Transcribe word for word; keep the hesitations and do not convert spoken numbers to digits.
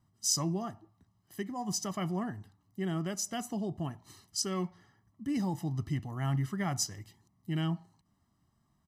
so what? Think of all the stuff I've learned. You know, that's that's the whole point. So be helpful to the people around you, for God's sake, you know?